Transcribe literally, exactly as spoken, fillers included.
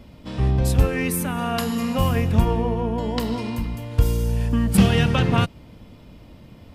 吹散哀痛，昨日不怕。